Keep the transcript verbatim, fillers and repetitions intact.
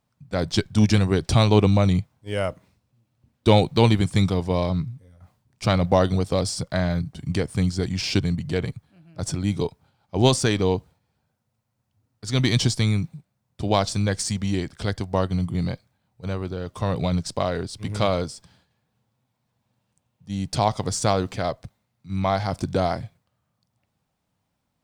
that ge- do generate a ton load of money. Yeah. Don't don't even think of um, yeah. trying to bargain with us and get things that you shouldn't be getting. Mm-hmm. That's illegal. I will say though, it's gonna be interesting to watch the next C B A, the collective bargaining agreement, whenever the current one expires, mm-hmm. because the talk of a salary cap might have to die.